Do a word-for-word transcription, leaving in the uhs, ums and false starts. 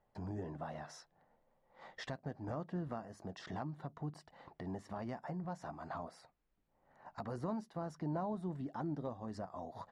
Mühlenweihers. Statt mit Mörtel war es mit Schlamm verputzt, denn es war ja ein Wassermannhaus. Aber sonst war es genauso wie andere Häuser auch,